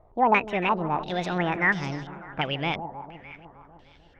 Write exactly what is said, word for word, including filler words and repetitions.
You are not to imagine that it was only at Nahheim that we met.